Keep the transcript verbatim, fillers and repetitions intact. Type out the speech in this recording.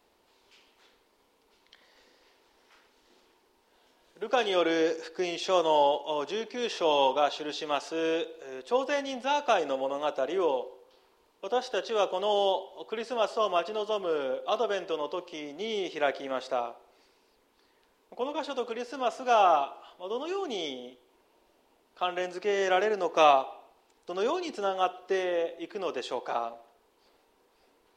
ルカによる福音書のじゅうきゅう章が記します徴税人ザーカイの物語を、私たちはこのクリスマスを待ち望むアドベントの時に開きました。この箇所とクリスマスがどのように関連づけられるのか、どのようにつながっていくのでしょうか。